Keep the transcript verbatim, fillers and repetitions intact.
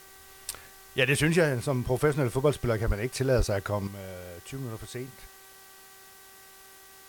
Ja, det synes jeg. Som professionel fodboldspiller kan man ikke tillade sig at komme øh, tyve minutter for sent.